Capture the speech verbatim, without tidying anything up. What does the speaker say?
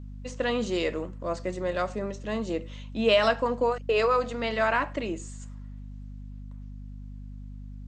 Estrangeiro, o Oscar de melhor filme estrangeiro. E ela concorreu ao de melhor atriz.